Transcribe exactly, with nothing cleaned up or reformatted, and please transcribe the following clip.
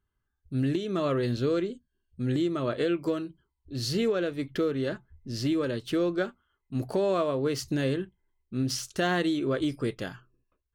mlima wa Rwenzori, mlima wa Elgon, ziwa la Victoria, ziwa la Choga, mkoa wa West Nile, mstari wa Ikweta.